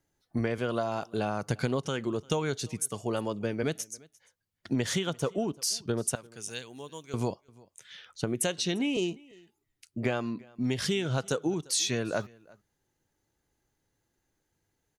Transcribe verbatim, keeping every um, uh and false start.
מעבר לתקנות הרגולטוריות שתצטרכו לעמוד בהן, באמת מחיר הטעות במצב כזה הוא מאוד מאוד גבוה. עכשיו מצד שני, גם מחיר הטעות של